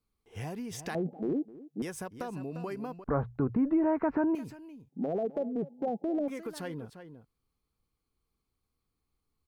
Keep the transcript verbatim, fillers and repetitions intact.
Harry styles यस हप्ता मुम्बईमा प्रस्तुति दिइरहेका छन् नि। मलाई त विश्वासै लागेको छैन।